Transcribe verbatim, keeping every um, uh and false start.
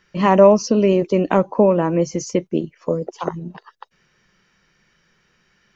He had also lived in Arcola, Mississippi for a time.